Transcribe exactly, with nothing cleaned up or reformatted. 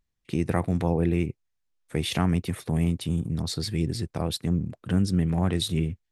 que Dragon Ball ele foi extremamente influente em nossas vidas e tal. Tenho grandes memórias de